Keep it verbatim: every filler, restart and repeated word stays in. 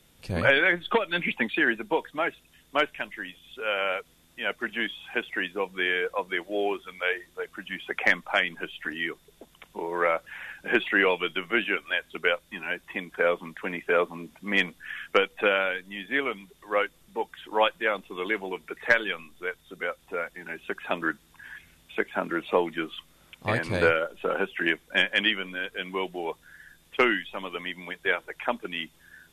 Okay. It's quite an interesting series of books. Most most countries, uh, you know, produce histories of their of their wars, and they, they produce a campaign history or, or uh, a history of a division that's about, you know, ten thousand, twenty thousand men. But uh, New Zealand wrote books right down to the level of battalions. That's about, uh, you know, six hundred soldiers. Okay. And uh, so a history of, and, and even in World War Two, some of them even went down to company